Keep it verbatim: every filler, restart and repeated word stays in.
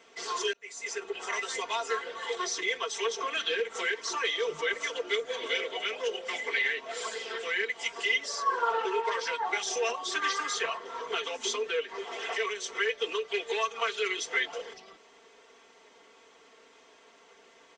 Caesar como fora da sua base? Sim, mas foi a escolha dele, foi ele que saiu, foi ele que rompeu com o governo, o governo não rompeu com ninguém. Foi ele que quis, por um projeto pessoal, se distanciar, mas a opção dele. Eu respeito, não concordo, mas eu respeito.